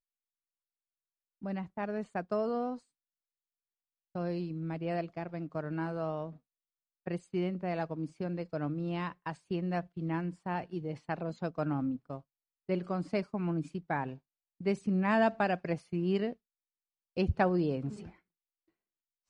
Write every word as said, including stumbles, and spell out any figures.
Buenas tardes a todos. Soy María del Carmen Coronado, presidenta de la Comisión de Economía, Hacienda, Finanza y Desarrollo Económico del Consejo Municipal, designada para presidir esta audiencia.